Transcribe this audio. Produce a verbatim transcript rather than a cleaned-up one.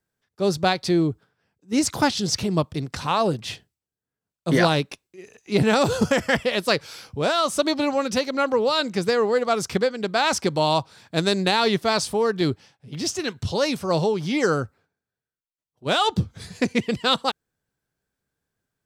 goes back to these questions came up in college of yeah. like, you know, it's like, well, some people didn't want to take him number one because they were worried about his commitment to basketball. And then now you fast forward to, he just didn't play for a whole year. Welp, you know,